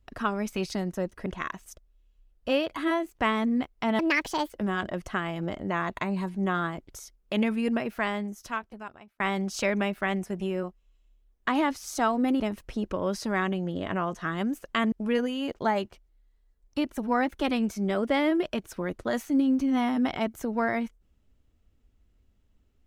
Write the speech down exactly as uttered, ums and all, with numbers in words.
Conversations with Quintcast. It has been an obnoxious amount of time that I have not interviewed my friends, talked about my friends, shared my friends with you. I have so many of people surrounding me at all times, and really, like, it's worth getting to know them. It's worth listening to them. It's worth